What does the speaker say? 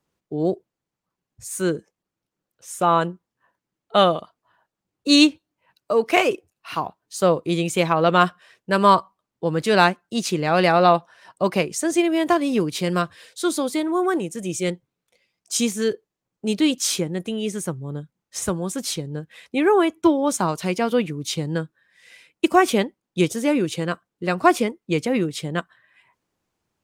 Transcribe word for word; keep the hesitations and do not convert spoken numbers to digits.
五、四、三、二、一 OK， 好 So 已经写好了吗？那么我们就来一起聊一聊咯。 OK， 身心灵篇到底有钱吗？ So 首先问问你自己先，其实你对钱的定义是什么呢？什么是钱呢？你认为多少才叫做有钱呢？一块钱也就是要有钱啊，两块钱也叫有钱啊，